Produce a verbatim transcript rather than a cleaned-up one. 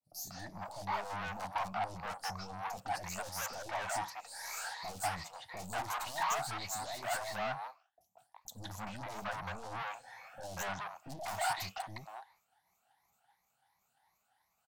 Sie liegen ein paar Monate nochmal ein paar Mailboxen und ein bisschen Lifestyle aussieht. Also, da würde ich tatsächlich jetzt alle sagen, würde ich mir lieber jemanden holen, äh, so eine Innenarchitektur,